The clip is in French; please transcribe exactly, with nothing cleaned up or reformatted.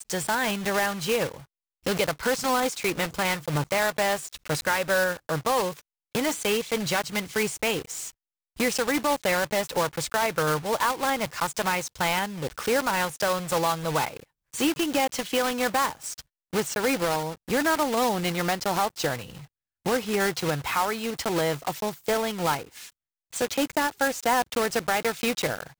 designed around you. You'll get a personalized treatment plan from a therapist, prescriber, or both in a safe and judgment-free space. Your Cerebral therapist or prescriber will outline a customized plan with clear milestones along the way, so you can get to feeling your best. With Cerebral, you're not alone in your mental health journey. We're here to empower you to live a fulfilling life. So take that first step towards a brighter future